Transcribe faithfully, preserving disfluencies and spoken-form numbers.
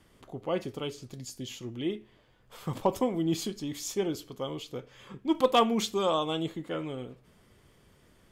покупаете, тратите тридцать тысяч рублей, а потом вы несете их в сервис, потому что, ну, потому что на них экономят.